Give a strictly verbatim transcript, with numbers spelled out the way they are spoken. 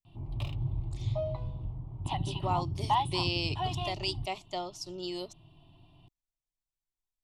Wow, desde Costa Rica a Estados Unidos.